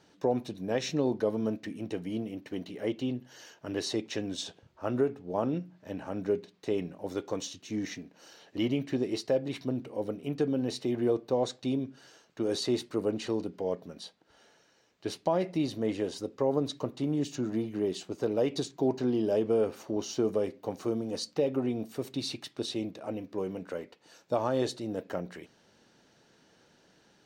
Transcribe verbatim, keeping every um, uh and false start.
prompted national government to intervene in twenty eighteen under sections one hundred one and one hundred ten of the Constitution, leading to the establishment of an interministerial task team to assess provincial departments. Despite these measures, the province continues to regress, with the latest quarterly labour force survey confirming a staggering fifty-six percent unemployment rate, the highest in the country.